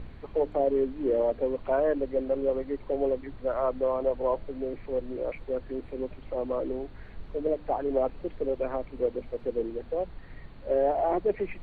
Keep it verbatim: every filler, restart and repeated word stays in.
خۆپارێزیە واتە وقایە لەگەڵ لەگەڵەکەی کۆمەڵە ئادەوانە بڕاستکردنەوەی فۆرمی ئاشتیاکردنی سەرەت و سامان و کۆمەڵە تعلیمات کرد کە لە داهاتوودا دەستەکە دەریدەکات. هەدەفێکی